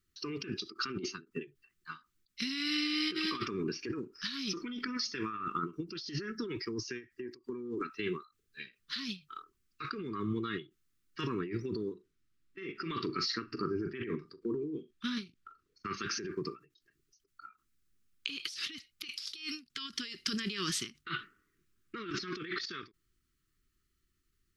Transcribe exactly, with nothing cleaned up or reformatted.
人の手でちょっと管理されてるみたいなとこあると思うんですけど、はい、そこに関してはあの本当に自然との共生っていうところがテーマなので、はい、あ悪もなんもないただの遊歩道でクマとかシカとか出てるようなところを、はい、散策することができたりですとか。え、それって危険とと隣り合わせ？あ、なのでちゃんとレクチャーと